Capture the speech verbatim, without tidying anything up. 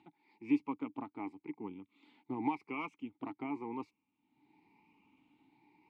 Здесь пока проказа, прикольно. Маска Аски, проказа у нас